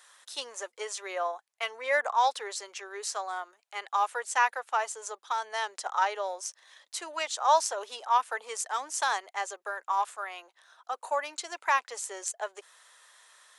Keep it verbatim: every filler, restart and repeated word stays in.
kings of Israel, and reared altars in Jerusalem, and offered sacrifices upon them to idols, to which also he offered his own son as a burnt offering, according to the practices of the